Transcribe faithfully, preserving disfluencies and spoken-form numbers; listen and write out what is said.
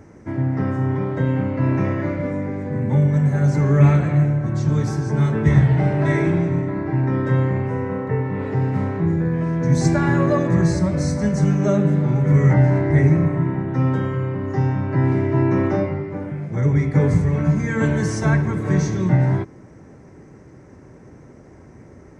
The moment has arrived, the choice has not been made. Do style over substance or love over hate? Where we go from here in the sacrificial